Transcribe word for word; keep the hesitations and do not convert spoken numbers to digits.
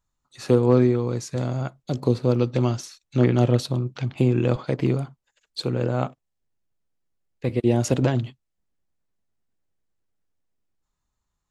ese odio, ese acoso de los demás. No hay una razón tangible, objetiva. Solo era, te querían hacer daño.